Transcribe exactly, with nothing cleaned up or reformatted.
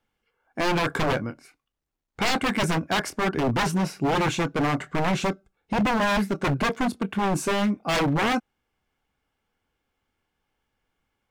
and our commitments. Patrick is an expert in business, leadership, and entrepreneurship. He believes that the difference between saying, I want